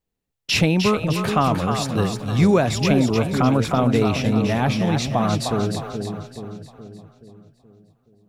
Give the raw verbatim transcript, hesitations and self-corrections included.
Chamber, Chamber of Commerce, Commerce, the U S Chamber, Chamber of Commerce Foundation, nationally sponsored